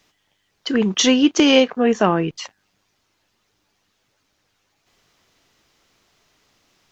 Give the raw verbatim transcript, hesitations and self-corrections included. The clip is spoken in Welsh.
Dwi'n dri deg mlwydd oed.